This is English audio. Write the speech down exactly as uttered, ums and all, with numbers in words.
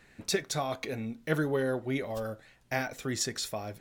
TikTok and everywhere we are at three sixty-five